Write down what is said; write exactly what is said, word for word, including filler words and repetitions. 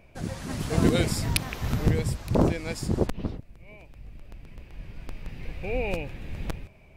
Look at this. Look at this. Seeing this? Oh. Oh.